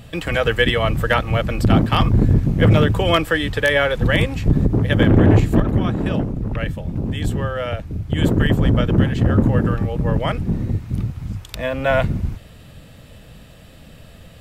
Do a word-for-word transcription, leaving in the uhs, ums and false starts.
Into another video on Forgotten Weapons dot com. We have another cool one for you today out at the range. We have a British Farquhar Hill rifle. These were uh, used briefly by the British Air Corps during World War One. And uh,